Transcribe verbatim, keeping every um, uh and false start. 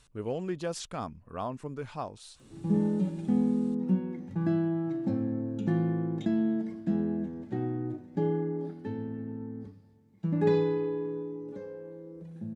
We've only just come round from the house.